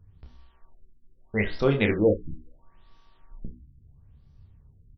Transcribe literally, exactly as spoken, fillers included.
Estoy nervioso.